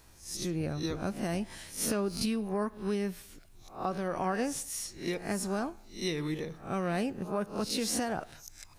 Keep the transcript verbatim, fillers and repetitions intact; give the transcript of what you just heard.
studio. Yep. Okay. So do you work with other artists yep. as well? Yeah, we do. All right. What, what's your setup?